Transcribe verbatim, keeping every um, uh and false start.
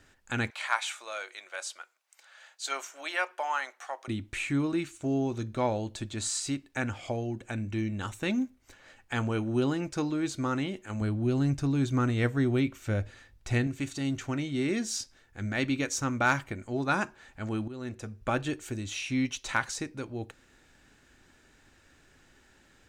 and a cash flow investment. So if we are buying property purely for the goal to just sit and hold and do nothing, and we're willing to lose money, and we're willing to lose money every week for ten, fifteen, twenty years, and maybe get some back and all that, and we're willing to budget for this huge tax hit that will...